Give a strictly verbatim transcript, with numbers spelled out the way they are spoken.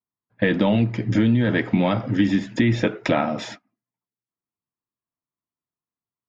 est donc venu avec moi visiter cette classe.